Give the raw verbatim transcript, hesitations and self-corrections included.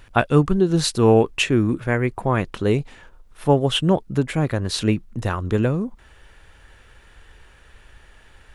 I opened the door too very quietly, for was not the dragon asleep down below?